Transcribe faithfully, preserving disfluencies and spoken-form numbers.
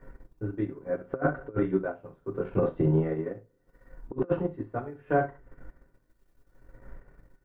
Zbijú herca, ktorý Judášom v skutočnosti nie je. Útočníci sami však